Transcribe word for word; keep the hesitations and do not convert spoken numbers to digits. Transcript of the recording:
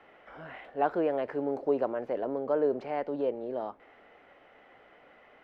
แล้วคือยังไงคือมึงคุยกับมันเสร็จแล้วมึงก็ลืมแช่ตู้เย็นนี้เหรอ